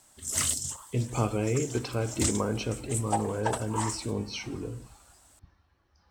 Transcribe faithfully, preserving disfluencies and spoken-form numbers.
In Parey betreibt die Gemeinschaft Emmanuel eine Missionsschule.